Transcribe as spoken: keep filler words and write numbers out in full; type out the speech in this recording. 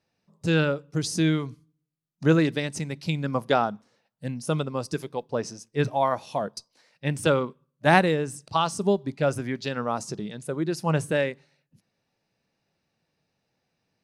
to pursue really advancing the kingdom of God in some of the most difficult places is our heart. And so that is possible because of your generosity. And so we just want to say,